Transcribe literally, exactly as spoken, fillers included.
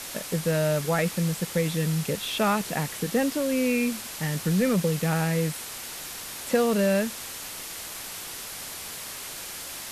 the wife in this equation gets shot accidentally and presumably dies. Tilda